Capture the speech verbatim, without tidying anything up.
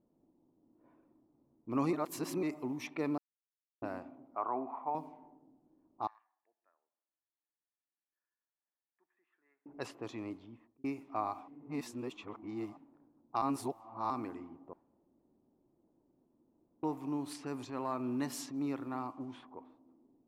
Mnohý nad se svým lůžkem roucho a popel. Tu přišly Esteřiny dívky a vysnešli a zlámili to. Lovnu sevřela nesmírná úzkost.